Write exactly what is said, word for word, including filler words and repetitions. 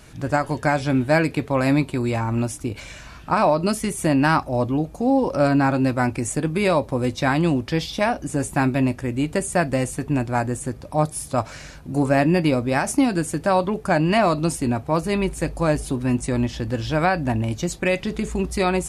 da tako kažem, velike polemike u javnosti, a odnosi se na odluku Narodne banke Srbije o povećanju učešća za stambene kredite sa deset na dvadeset posto. Guverner je objasnio da se ta odluka ne odnosi na pozajmice koje subvencioniše država, da neće sprečiti funkcionisanje